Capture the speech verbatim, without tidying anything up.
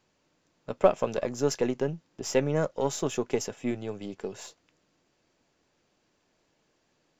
apart from the exoskeleton, the seminar also showcased A few new vehicles